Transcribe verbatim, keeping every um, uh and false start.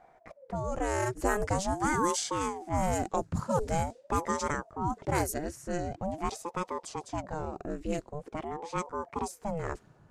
które zaangażowały się w obchody tegoż roku. Prezes Uniwersytetu Trzeciego Wieku w Tarnobrzegu Krystyna